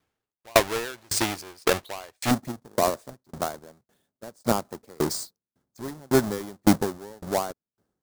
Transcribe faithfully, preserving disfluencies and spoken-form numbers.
While rare diseases imply few people are affected by them, that's not the case. three hundred million people worldwide